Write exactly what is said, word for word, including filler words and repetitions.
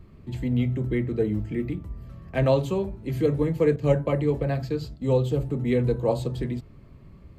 which we need to pay to the utility. And also, if you are going for a third party open access, you also have to bear the cross subsidies.